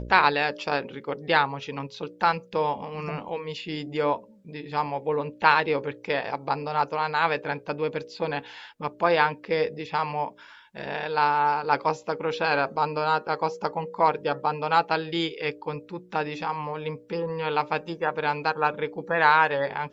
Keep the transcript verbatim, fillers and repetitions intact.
tale, eh, cioè ricordiamoci, non soltanto un omicidio, diciamo, volontario perché ha abbandonato la nave, trentadue persone, ma poi anche, diciamo, eh, la, la Costa Crociere abbandonata, Costa Concordia abbandonata lì e con tutta, diciamo, l'impegno e la fatica per andarla a recuperare, anche